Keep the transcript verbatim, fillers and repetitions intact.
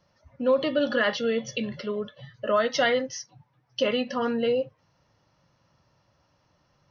Notable graduates include Roy Childs, Kerry Thornley,